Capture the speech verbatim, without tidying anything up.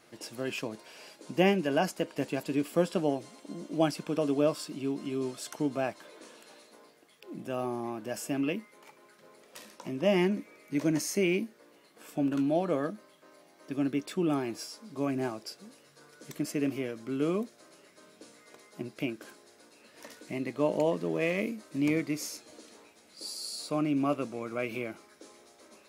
It's very short. Then the last step that you have to do, first of all, once you put all the welds, you, you screw back the, the assembly. And then you're going to see from the motor, there are going to be two lines going out. You can see them here, blue and pink. And they go all the way near this Sony motherboard right here.